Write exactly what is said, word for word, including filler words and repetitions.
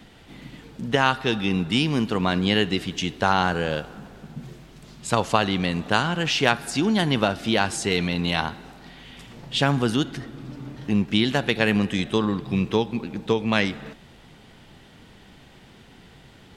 Dacă gândim într-o manieră deficitară sau falimentară, și acțiunea ne va fi asemenea. Și am văzut în pilda pe care Mântuitorul cum toc, tocmai